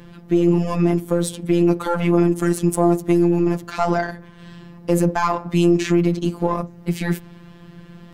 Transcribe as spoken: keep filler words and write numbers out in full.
being a woman first, being a curvy woman first and foremost, being a woman of color is about being treated equal. If you're